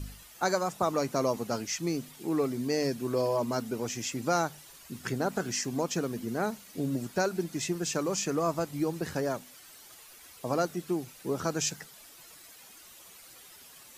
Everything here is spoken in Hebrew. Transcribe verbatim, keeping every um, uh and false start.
אגב, אף פעם לא הייתה לו עבודה רשמית, הוא לא לימד, הוא לא עמד בראש ישיבה. מבחינת הרשומות של המדינה, הוא מובטל בן תשעים ושלוש שלא עבד יום בחייו. אבל אל תטעו, הוא אחד השקטנים.